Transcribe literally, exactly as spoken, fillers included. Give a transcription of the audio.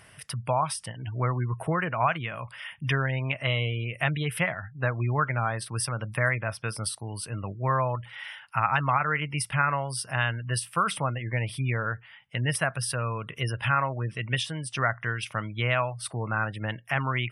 to Boston, where we recorded audio during a M B A fair that we organized with some of the very best business schools in the world. Uh, I moderated these panels, and this first one that you're going to hear in this episode is a panel with admissions directors from Yale School of Management, Emory,